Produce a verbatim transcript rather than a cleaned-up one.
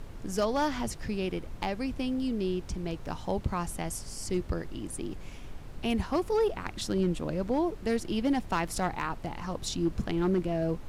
Zola has created everything you need to make the whole process super easy and hopefully actually enjoyable. There's even a five-star app that helps you plan on the go,